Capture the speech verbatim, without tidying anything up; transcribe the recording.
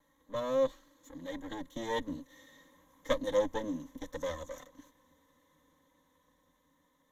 love from Neighborhood Kid and cutting it open and get the valve out.